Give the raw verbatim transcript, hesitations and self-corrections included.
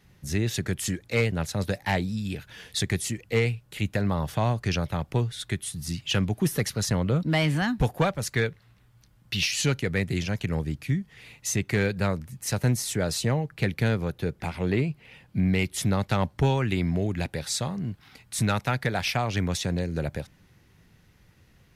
dire ce que tu es, dans le sens de haïr. Ce que tu es crie tellement fort que j'entends pas ce que tu dis. J'aime beaucoup cette expression-là. Mais hein? Pourquoi? Parce que, puis je suis sûr qu'il y a bien des gens qui l'ont vécu, c'est que dans certaines situations, quelqu'un va te parler, mais tu n'entends pas les mots de la personne, tu n'entends que la charge émotionnelle de la personne.